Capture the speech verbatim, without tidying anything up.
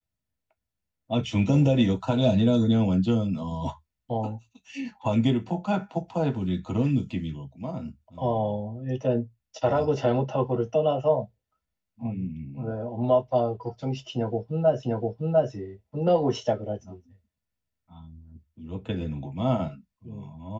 아, 중간다리 역할이 아니라 그냥 완전, 어, 어, 관계를 폭파, 폭파해버릴 그런 느낌이었구만. 어, 어, 일단 잘하고 어, 잘못하고를 떠나서 어, 음, 왜 엄마 아빠 걱정시키냐고 혼나지냐고 혼나지. 혼나고 시작을 하지, 음, 이제. 아, 이렇게 되는구만. 음, 어,